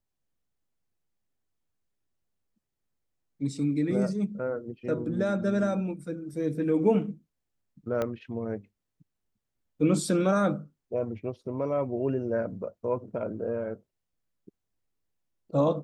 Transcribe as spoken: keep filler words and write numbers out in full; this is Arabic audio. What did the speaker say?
مش لا انجليزي. آه مش طب اللاعب ده انجليزي. بيلعب في في, في الهجوم؟ لا مش مهاجم. في نص الملعب؟ لا مش نص الملعب، وقول اللاعب بقى، توقع اللاعب. توقع